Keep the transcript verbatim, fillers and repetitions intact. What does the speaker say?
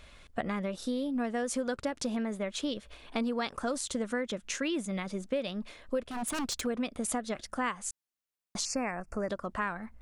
But neither he nor those who looked up to him as their chief, and who went close to the verge of treason at his bidding, would consent to admit the subject class a share of political power.